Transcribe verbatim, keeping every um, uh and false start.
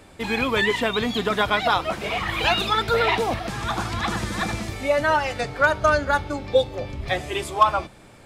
Biru when you're traveling to Yogyakarta. Piano is the Kraton Ratu Boko, and it is one of